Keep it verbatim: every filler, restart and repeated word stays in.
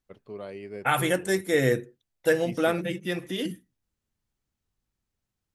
cobertura ahí de Ah, tu... fíjate que tengo un Sí, plan sí. de A T and T